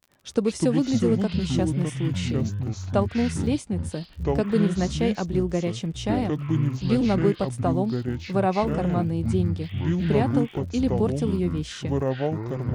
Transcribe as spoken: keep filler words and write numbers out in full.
чтобы все выглядело как несчастный случай. Толкнул с лестницы, как бы невзначай облил горячим чаем, бил ногой под столом, воровал карманные деньги, прятал или портил ее вещи.